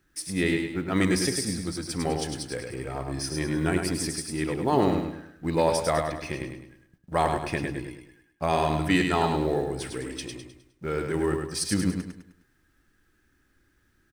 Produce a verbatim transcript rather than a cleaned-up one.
sixty-eight, I mean, the sixties was a tumultuous decade, obviously. And in nineteen sixty-eight alone, we lost Doctor King, Robert Kennedy. Um, the Vietnam War was raging. The, there were the student